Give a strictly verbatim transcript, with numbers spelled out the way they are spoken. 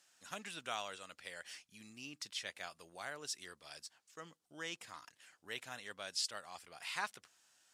hundreds of dollars on a pair, you need to check out the wireless earbuds from Raycon. Raycon earbuds start off at about half the